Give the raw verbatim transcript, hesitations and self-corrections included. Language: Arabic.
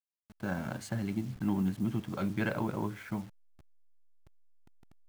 ده سهل جدا ونسبته تبقى كبيرة أوي أوي في الشغل.